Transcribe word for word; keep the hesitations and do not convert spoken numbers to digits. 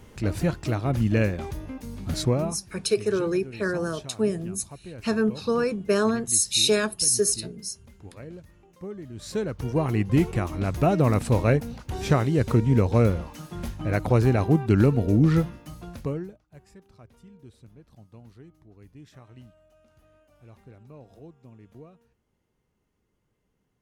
l'affaire Clara Miller. Un soir, particularly parallel twins, have employed balance shaft systems. Pour elle, Paul est le seul à pouvoir l'aider car là-bas dans la forêt, Charlie a connu l'horreur. Elle a croisé la route de l'homme rouge. Paul acceptera-t-il de se mettre en danger pour aider Charlie ? Alors que la mort rôde dans les bois,